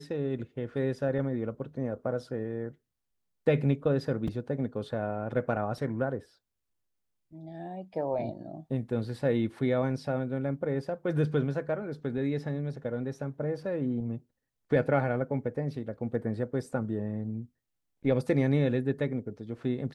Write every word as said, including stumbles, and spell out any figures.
el jefe de esa área me dio la oportunidad para ser técnico de servicio técnico, o sea, reparaba celulares. Ay, qué bueno. Entonces ahí fui avanzando en la empresa, pues después me sacaron, después de diez años me sacaron de esta empresa y me fui a trabajar a la competencia y la competencia pues también, digamos, tenía niveles de técnico, entonces yo fui,